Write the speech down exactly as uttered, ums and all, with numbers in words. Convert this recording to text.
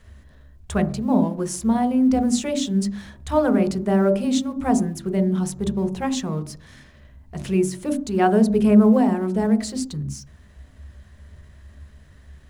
Twenty more, with smiling demonstrations, tolerated their occasional presence within hospitable thresholds. At least fifty others became aware of their existence.